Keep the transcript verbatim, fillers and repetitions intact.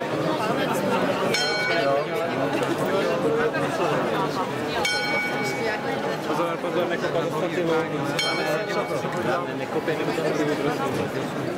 Pozor, pozor, nekopal ostatným. Ale nekopej, nebo to